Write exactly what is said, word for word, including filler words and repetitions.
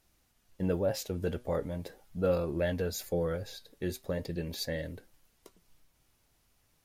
In the west of the department, the Landes forest is planted in sand.